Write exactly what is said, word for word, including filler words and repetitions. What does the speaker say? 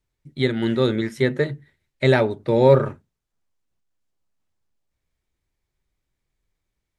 Y El Mundo dos mil siete, el autor.